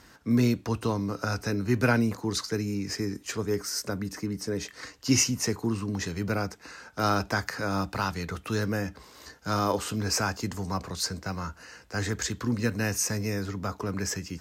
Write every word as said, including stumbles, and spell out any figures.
My potom ten vybraný kurz, který si člověk z nabídky více než tisíce kurzů může vybrat, tak právě dotujeme osmdesát dva procent. Takže při průměrné ceně zhruba kolem deset